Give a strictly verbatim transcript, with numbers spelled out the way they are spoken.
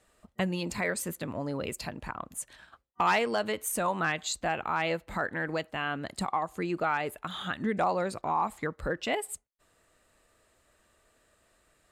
and the entire system only weighs ten pounds. I love it so much that I have partnered with them to offer you guys one hundred dollars off your purchase.